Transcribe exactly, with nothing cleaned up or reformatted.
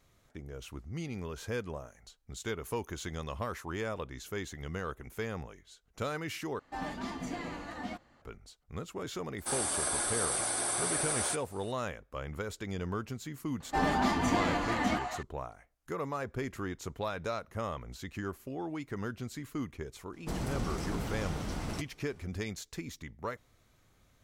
us with meaningless headlines instead of focusing on the harsh realities facing American families. Time is short. And that's why so many folks are preparing. They're becoming self-reliant by investing in emergency food stores with My Patriot Supply. Go to my patriot supply dot com and secure four-week emergency food kits for each member of your family. Each kit contains tasty breakfast.